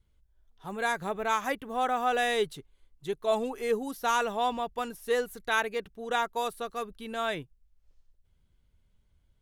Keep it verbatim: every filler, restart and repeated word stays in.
हमरा घबराहटि भऽ रहल अछि जे कहूँ एहू साल हम अपन सेल्स टारगेट पूरा कऽ सकब कि नहि।